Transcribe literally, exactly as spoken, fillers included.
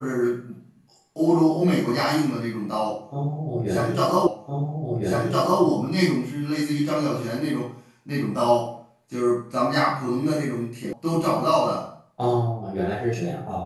是欧洲欧美国家用的这种刀。哦，想找到哦，想找到我们那种是类似于张小泉那种那种刀，就是咱们家普通的那种铁都找不到的。哦，原来是这样啊。